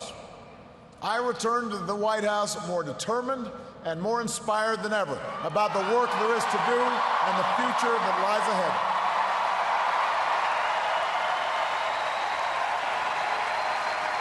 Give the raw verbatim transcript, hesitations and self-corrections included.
I returned to the White House more determined and more inspired than ever about the work there is to do and the future that lies ahead.